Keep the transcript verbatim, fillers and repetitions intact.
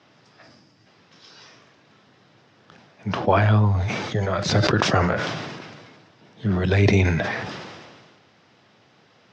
And while you're not separate from it, you're relating